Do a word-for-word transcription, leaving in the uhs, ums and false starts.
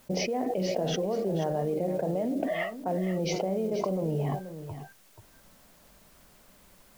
L'agència està subordinada directament al Ministeri d'Economia.